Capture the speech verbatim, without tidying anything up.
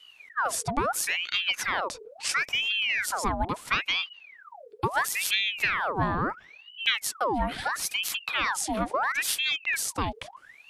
Stability in its hand. Shortly used so with a feather. Investigate the wall. That's all your hostage accounts you have modified mistake.